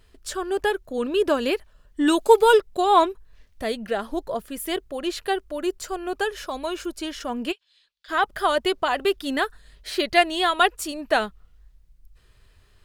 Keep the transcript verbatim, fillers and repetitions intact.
পরিচ্ছন্নতার কর্মীদলের লোকবল কম, তাই গ্রাহক অফিসের পরিষ্কার পরিচ্ছন্নতার সময়সূচীর সঙ্গে খাপ খাওয়াতে পারবে কিনা সেটা নিয়ে আমার চিন্তা।